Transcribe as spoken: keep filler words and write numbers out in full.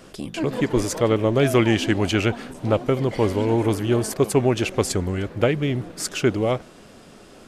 Środki pozyskane dla najzdolniejszej młodzieży na pewno pozwolą rozwijać to, co młodzież pasjonuje. Dajmy im skrzydła.